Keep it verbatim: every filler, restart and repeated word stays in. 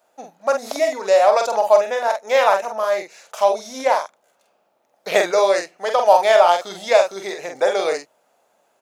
มันเหี้ยอยู่แล้วเราจะมองเขาในแง่ร้ายทำไมเขาเหี้ยเห็นเลยไม่ต้องมองแง่ร้ายคือเหี้ยคือเห็นได้เลย